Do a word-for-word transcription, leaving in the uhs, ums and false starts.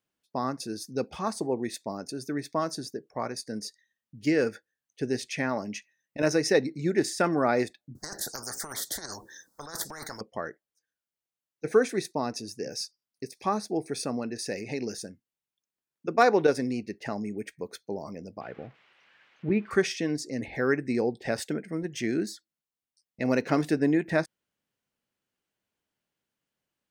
responses, the possible responses, the responses that Protestants give to this challenge. And as I said, you just summarized bits of the first two, but let's break them apart. The first response is this. It's possible for someone to say, hey, listen, the Bible doesn't need to tell me which books belong in the Bible. We Christians inherited the Old Testament from the Jews, and when it comes to the New Testament,